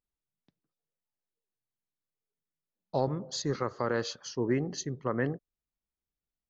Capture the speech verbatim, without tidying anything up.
Hom s'hi refereix sovint simplement